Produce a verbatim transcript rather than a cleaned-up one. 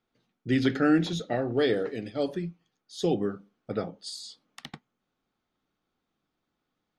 These occurrences are rare in healthy, sober adults.